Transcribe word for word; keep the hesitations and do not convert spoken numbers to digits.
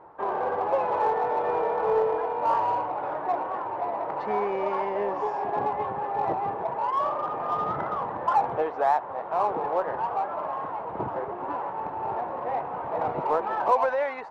Cheers. There's that. Oh, the water. Over there, you